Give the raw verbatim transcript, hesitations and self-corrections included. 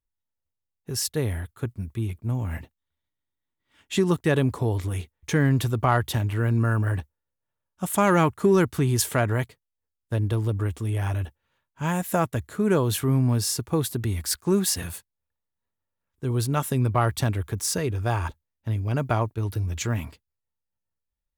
His stare couldn't be ignored. She looked at him coldly, turned to the bartender and murmured, "A far-out cooler, please, Frederick," then deliberately added, "I thought the Kudos room was supposed to be exclusive." There was nothing the bartender could say to that, and he went about building the drink.